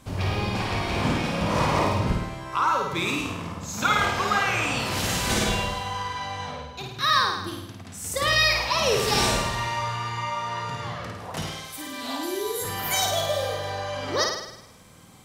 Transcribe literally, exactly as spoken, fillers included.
I'll be Sir Blaze! And I'll be Sir A J!